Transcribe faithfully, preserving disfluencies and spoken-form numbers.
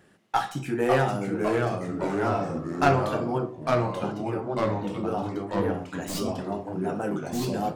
articulaire, articulaire euh, voilà, euh, à l'entraînement, à l'entraînement, à l'entraînement, classique, hein, on a mal au coude,